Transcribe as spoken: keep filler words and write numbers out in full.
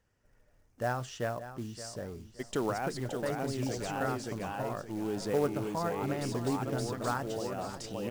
thou shalt be saved. Victor Rask, Victor Rask is a guy, is a guy who is a, with the heart man believeth unto righteousness,